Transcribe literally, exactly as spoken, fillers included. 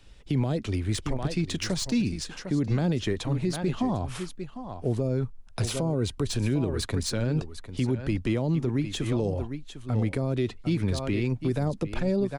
He might leave his property to trustees who would manage it on his behalf, although, as far as Britannula was concerned, he would be beyond the reach of law and regarded even as being without the pale of